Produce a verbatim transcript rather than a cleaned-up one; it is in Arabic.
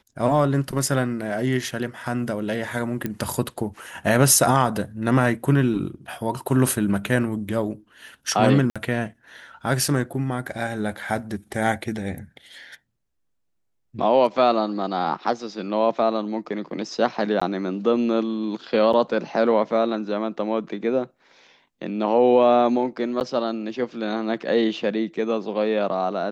اه اللي انتوا مثلا اي شاليه محندق ولا اي حاجه ممكن تاخدكوا، هي بس قاعده، انما هيكون الحوار كله في المكان والجو، مش مهم ايوه. المكان، عكس ما يكون معاك اهلك حد بتاع كده يعني. ما هو فعلا، ما انا حاسس ان هو فعلا ممكن يكون الساحل يعني من ضمن الخيارات الحلوة فعلا زي ما انت ما قلت كده. ان هو ممكن مثلا نشوف لنا هناك اي شريك كده صغير على